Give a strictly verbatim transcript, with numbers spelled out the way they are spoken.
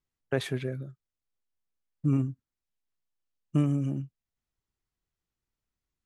Fresh हो जाएगा। हुँ। हुँ, हुँ, हुँ।